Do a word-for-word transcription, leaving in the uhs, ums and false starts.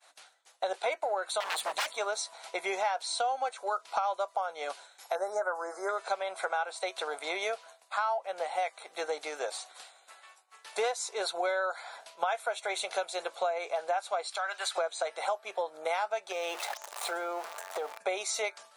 And the paperwork's almost ridiculous if you have so much work piled up on you, and then you have a reviewer come in from out of state to review you. How in the heck do they do this? This is where my frustration comes into play, and that's why I started this website, to help people navigate through their basic